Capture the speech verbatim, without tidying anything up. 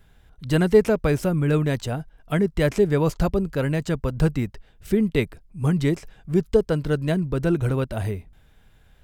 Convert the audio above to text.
जनतेचा पैसा मिळवण्याच्या आणि त्याचे व्यवस्थापन करण्याच्या पद्धतीत फिनटेक म्हणजेच वित्त तंत्रज्ञान बदल घडवत आहे.